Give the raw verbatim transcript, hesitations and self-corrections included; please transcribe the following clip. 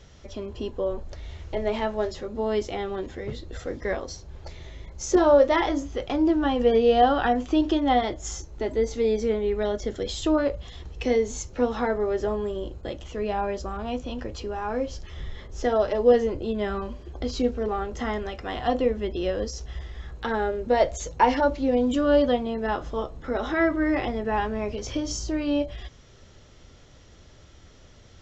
American people, and they have ones for boys and one for for girls. So that is the end of my video. I'm thinking that that this video is going to be relatively short because Pearl Harbor was only like three hours long, I think, or two hours. So it wasn't, you know, a super long time like my other videos. Um, but I hope you enjoyed learning about Pearl Harbor and about America's history.